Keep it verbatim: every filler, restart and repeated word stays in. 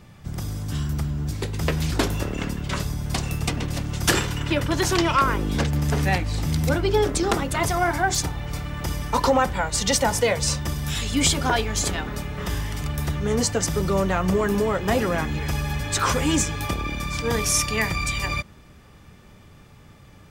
Here, put this on your eye. Thanks. What are we gonna do? My dad's on rehearsal. I'll call my parents. They're just downstairs. You should call yours too. Man, this stuff's been going down more and more at night around here. It's crazy. It's really scary too.